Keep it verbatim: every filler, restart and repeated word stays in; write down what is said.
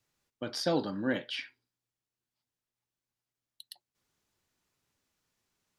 but seldom rich.